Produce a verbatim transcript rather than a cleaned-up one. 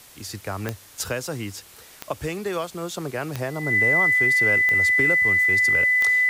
i sit gamle tresser-hit. Og penge, det er jo også noget, som man gerne vil have, når man laver en festival, eller spiller på en festival.